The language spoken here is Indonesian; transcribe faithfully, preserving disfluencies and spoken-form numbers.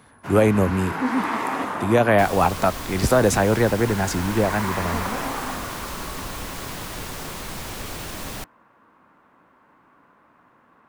Dua Indomie. Tiga kayak warteg. Ya di situ ada sayurnya tapi ada nasi juga kan gitu kan.